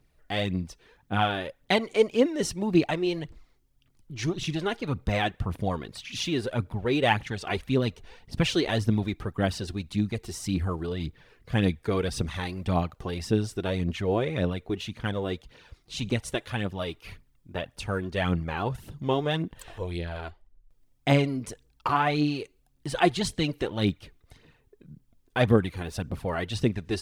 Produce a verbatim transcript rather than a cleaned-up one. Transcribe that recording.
And uh, and and in this movie, I mean, she does not give a bad performance. She is a great actress. I feel like, especially as the movie progresses, we do get to see her really kind of go to some hangdog places that I enjoy. I like when she kind of like, she gets that kind of like, that turn down mouth moment. Oh, yeah. And I, I just think that like, I've already kind of said before, I just think that this